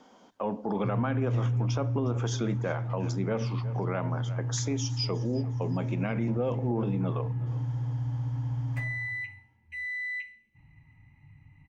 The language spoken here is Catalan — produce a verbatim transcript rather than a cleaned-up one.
El programari és responsable de facilitar als diversos programes accés segur al maquinari de l'ordinador.